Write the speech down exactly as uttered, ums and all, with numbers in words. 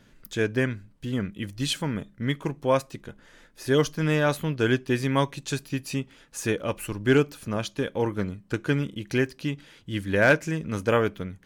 че ядем, пием и вдишваме микропластика, все още не е ясно дали тези малки частици се абсорбират в нашите органи, тъкани и клетки и влияят ли на здравето ни.